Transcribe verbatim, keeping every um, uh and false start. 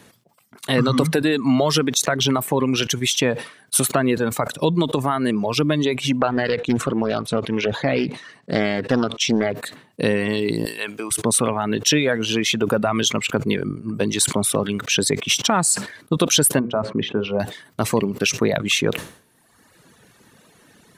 no to wtedy może być tak, że na forum rzeczywiście zostanie ten fakt odnotowany, może będzie jakiś banerek informujący o tym, że hej, ten odcinek był sponsorowany, czy jak jeżeli się dogadamy, że na przykład, nie wiem, będzie sponsoring przez jakiś czas, no to przez ten czas myślę, że na forum też pojawi się